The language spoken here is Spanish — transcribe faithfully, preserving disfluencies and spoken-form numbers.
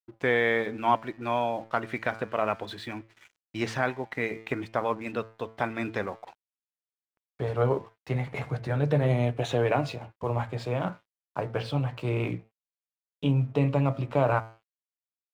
te, no, no calificaste para la posición. Y es algo que, que me está volviendo totalmente loco. Pero tienes, es cuestión de tener perseverancia. Por más que sea, hay personas que intentan aplicar a